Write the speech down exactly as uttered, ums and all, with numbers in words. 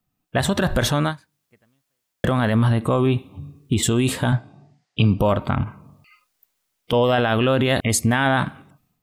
Las otras personas que también fallecieron además de Kobe y su hija importan. Toda la gloria es nada